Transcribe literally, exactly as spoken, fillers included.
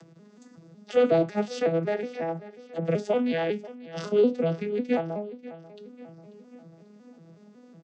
Trybal Cartref America am Brythoniaeth a Chwyldro Diwydiannol.